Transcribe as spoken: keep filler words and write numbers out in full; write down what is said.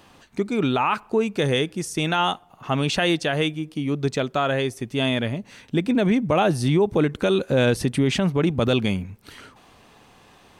क्योंकि लाख कोई कहे कि सेना हमेशा ये चाहेगी कि युद्ध चलता रहे, स्थितियाँ ये रहें, लेकिन अभी बड़ा जियो पॉलिटिकल सिचुएशंस बड़ी बदल गई।